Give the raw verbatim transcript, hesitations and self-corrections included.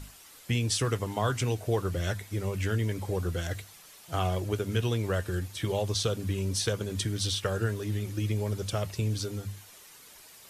being sort of a marginal quarterback, you know, a journeyman quarterback uh, with a middling record, to all of a sudden being seven and two as a starter and leading leading one of the top teams in the